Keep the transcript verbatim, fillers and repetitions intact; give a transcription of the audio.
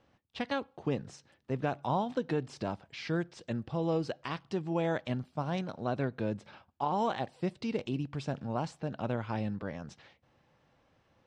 Check out Quince. They've got all the good stuff, shirts and polos, activewear, and fine leather goods, all at fifty to eighty percent less than other high-end brands.